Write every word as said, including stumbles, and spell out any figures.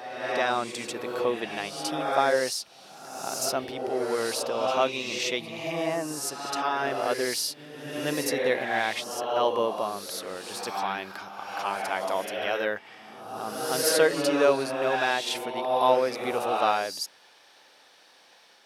down due to the COVID nineteen virus. Uh, some people were still hugging and shaking hands at the time. Others limited their interactions to elbow bumps or just declined co contact altogether. Um, uncertainty, though, was no match for the always beautiful vibes